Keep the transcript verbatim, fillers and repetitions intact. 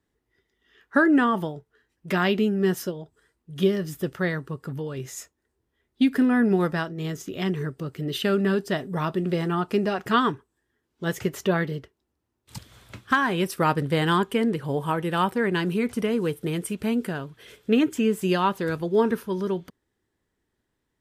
Her novel, Guiding Missile, gives the prayer book a voice. You can learn more about Nancy and her book in the show notes at robin van auken dot com. Let's get started. Hi, it's Robin Van Auken, the Wholehearted Author, and I'm here today with Nancy Pankow. Nancy is the author of a wonderful little book